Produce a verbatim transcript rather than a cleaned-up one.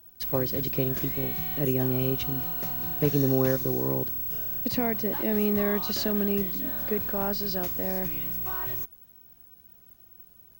as far as educating people at a young age and making them aware of the world. It's hard to, I mean, there are just so many good causes out there.